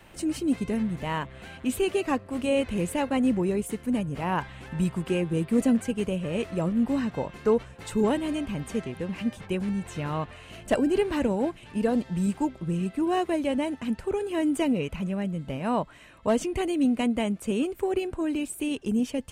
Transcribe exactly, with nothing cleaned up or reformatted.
중심이기도 합니다. 이 세계 각국의 대사관이 모여있을 뿐 아니라 미국의 외교 정책에 대해 연구하고 또 조언하는 단체들도 많기 때문이죠. 자, 오늘은 바로 이런 미국 외교와 관련한 한 토론 현장을 다녀왔는데요. 워싱턴의 민간단체인 Foreign Policy Initiative